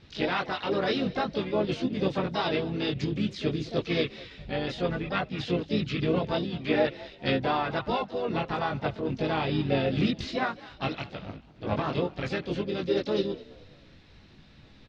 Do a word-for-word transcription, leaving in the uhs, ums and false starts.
Schierata. Allora io intanto vi voglio subito far dare un giudizio, visto che eh, sono arrivati i sorteggi di Europa League eh, da, da poco. L'Atalanta affronterà il Lipsia. Al, al, dove vado? Presento subito il direttore di...